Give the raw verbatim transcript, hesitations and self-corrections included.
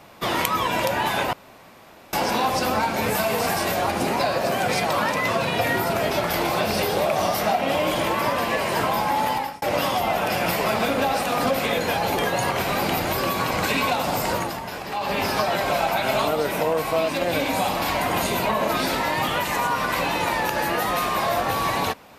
Five minutes.